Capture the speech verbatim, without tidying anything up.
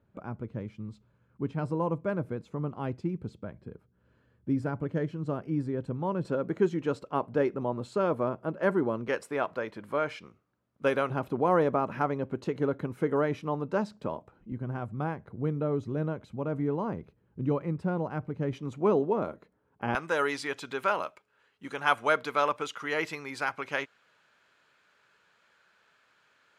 applications, which has a lot of benefits from an I T perspective. These applications are easier to monitor because you just update them on the server and everyone gets the updated version. They don't have to worry about having a particular configuration on the desktop. You can have Mac, Windows, Linux, whatever you like, and your internal applications will work. And they're easier to develop. You can have web developers creating these applications